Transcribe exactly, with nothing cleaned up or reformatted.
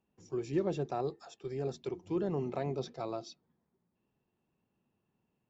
La morfologia vegetal estudia l'estructura en un rang d'escales.